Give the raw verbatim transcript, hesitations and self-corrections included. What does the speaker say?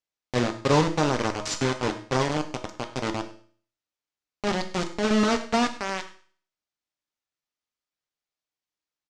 en pronta la grabación del trailer que está por ahí. Pero si estoy más baja.